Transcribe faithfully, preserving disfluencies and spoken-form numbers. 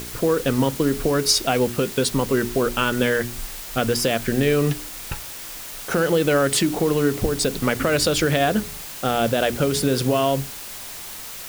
report and monthly reports. I will put this monthly report on there uh, this afternoon. Currently, there are two quarterly reports that my predecessor had uh, that I posted as well.